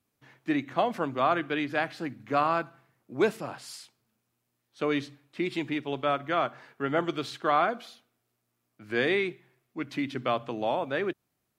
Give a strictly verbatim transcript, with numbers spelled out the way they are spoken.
did he come from God, but he's actually God with us. So he's teaching people about God. Remember the scribes? They would teach about the law, and they would